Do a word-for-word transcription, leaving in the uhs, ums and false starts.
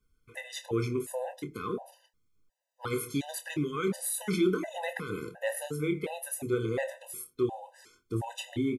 hoje no funk e tal, mas que nos primórdios surgiu daí, né, cara? Dessas vertentes, assim, do elétrico, do, do Voltmix,